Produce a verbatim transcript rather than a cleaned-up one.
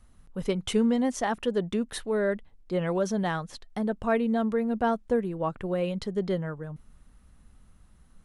Within two minutes after the Duke's word, dinner was announced, and a party numbering about thirty walked away into the dinner room.